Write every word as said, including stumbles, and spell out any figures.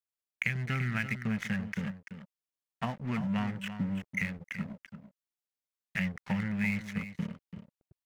Camden Medical Center, Outward Bound School Camden, and Conway Circle.